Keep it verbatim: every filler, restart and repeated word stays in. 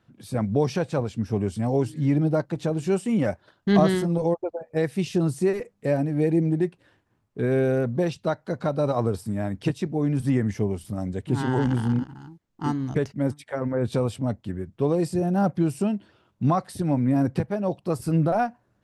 sen boşa çalışmış oluyorsun. Yani o yirmi dakika çalışıyorsun ya, Hı hı. aslında orada da efficiency, yani verimlilik beş dakika kadar alırsın yani. Keçi boynuzu yemiş olursun ancak. Keçi boynuzun Ha, anladım. pekmez çıkarmaya çalışmak gibi. Dolayısıyla ne yapıyorsun? Maksimum, yani tepe noktasında